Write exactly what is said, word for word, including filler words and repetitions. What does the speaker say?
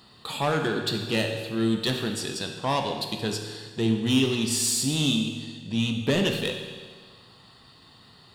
harder to get through differences and problems because they really see the benefit